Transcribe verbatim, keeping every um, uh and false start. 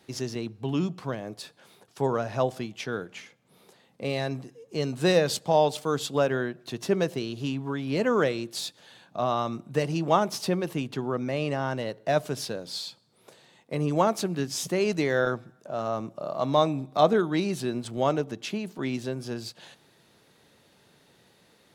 is a blueprint for a healthy church. And in this, Paul's first letter to Timothy, he reiterates um, that he wants Timothy to remain on at Ephesus. And he wants him to stay there, um, among other reasons. One of the chief reasons is